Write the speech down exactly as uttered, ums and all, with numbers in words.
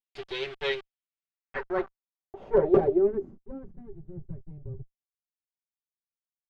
It's a game thing. Like, sure, yeah, you understand the game, but